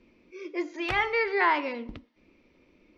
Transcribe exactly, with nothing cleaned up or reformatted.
It's the Ender Dragon.